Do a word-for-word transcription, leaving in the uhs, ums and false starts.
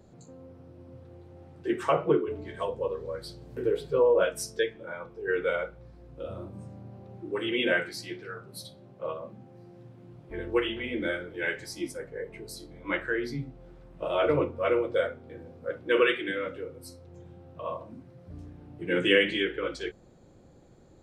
they probably wouldn't get help otherwise. There's still that stigma out there that, uh, what do you mean I have to see a therapist? Um, you know, what do you mean that you know, I have to see a psychiatrist? You know, am I crazy? Uh, I don't want. I don't want that. You know, I, nobody can know I'm doing this. Um, you know, the idea of going to